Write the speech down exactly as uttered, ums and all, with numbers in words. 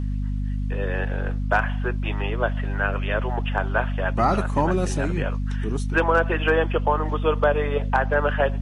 بحث بیمه وسیله نقلیه رو مکلف کرده. بله کاملا صحیح، درسته. ضمانت اجرایی هم که قانونگذار برای عدم خرید